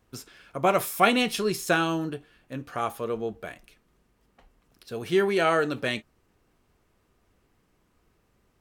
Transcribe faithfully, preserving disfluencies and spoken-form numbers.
about a financially sound and profitable bank. So here we are in the bank.